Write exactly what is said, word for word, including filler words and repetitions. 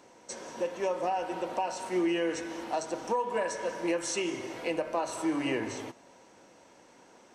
that you have had in the past few years as the progress that we have seen in the past few years.